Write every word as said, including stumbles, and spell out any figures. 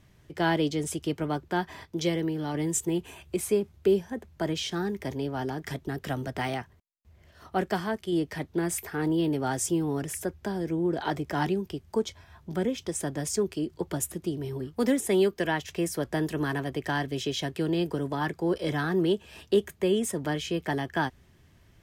सरकार एजेंसी के प्रवक्ता जेरेमी लॉरेंस ने इसे बेहद परेशान करने वाला घटनाक्रम बताया और कहा कि ये घटना स्थानीय निवासियों और सत्तारूढ़ अधिकारियों के कुछ वरिष्ठ सदस्यों की उपस्थिति में हुई। उधर संयुक्त राष्ट्र के स्वतंत्र मानवाधिकार विशेषज्ञों ने गुरुवार को ईरान में एक तेईस वर्षीय कलाकार